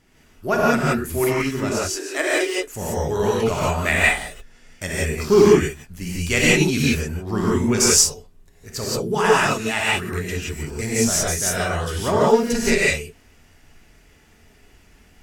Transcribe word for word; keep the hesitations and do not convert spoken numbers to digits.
one hundred forty-eight lessons etiquette for a world gone mad, and it included the Getting Even room whistle. It's a wildly accurate interview with insights that are relevant today